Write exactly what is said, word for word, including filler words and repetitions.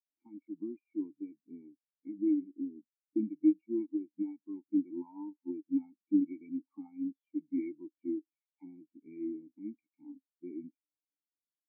controversial that uh, every uh, individual who has not broken the law, who has not committed any crimes, should be able to have a uh, bank account. The